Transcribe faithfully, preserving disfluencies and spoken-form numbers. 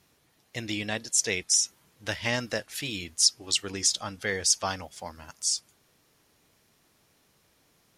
In the United States, "The Hand That Feeds" was released on various vinyl formats.